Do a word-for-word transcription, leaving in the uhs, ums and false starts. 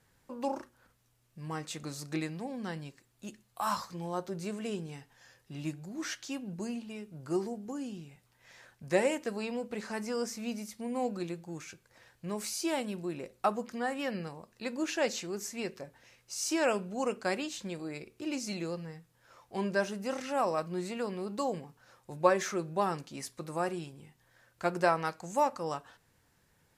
Дур! Мальчик взглянул на них и ахнул от удивления. Лягушки были голубые. До этого ему приходилось видеть много лягушек, но все они были обыкновенного лягушачьего цвета, серо-буро-коричневые или зеленые. Он даже держал одну зеленую дома в большой банке из-под варенья. Когда она квакала,